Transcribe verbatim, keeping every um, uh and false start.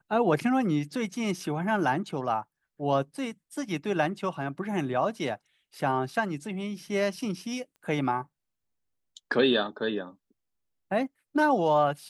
哎，我听说你最近喜欢上篮球了，我最自己对篮球好像不是很了解，想向你咨询一些信息，可以吗？可以啊，可以啊。哎，那我